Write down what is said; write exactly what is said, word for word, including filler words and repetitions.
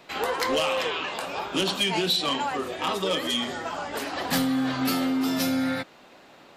Wow. Let's do this song first. I love you.